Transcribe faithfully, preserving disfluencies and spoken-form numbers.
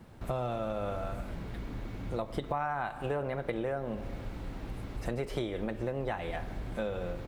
เออเราคิดว่าเรื่องนี้มันเป็นเรื่องเซนซิทีฟมันเป็นเรื่องใหญ่อ่ะเออ